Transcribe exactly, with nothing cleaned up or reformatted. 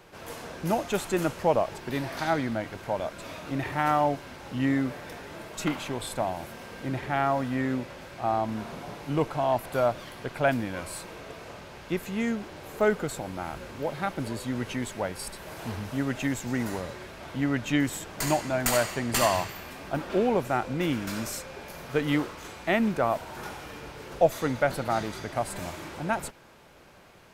Not just in the product, but in how you make the product, in how you teach your staff, in how you um, look after the cleanliness. If you focus on that, what happens is you reduce waste, mm-hmm. you reduce rework, you reduce not knowing where things are. And all of that means that you end up offering better value to the customer. And that's